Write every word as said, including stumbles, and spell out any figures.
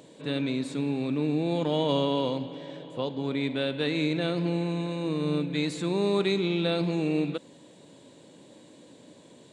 التمسوا نورا فضرب بينهم بسور له